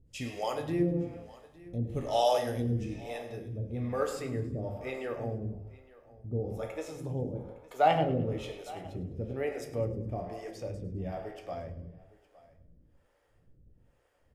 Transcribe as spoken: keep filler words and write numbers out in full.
what you want to do, and put all your energy into like immersing yourself in your own goals. Like this is the whole like because I had a revelation this week too. I've been reading this book called Be Obsessed with the Average by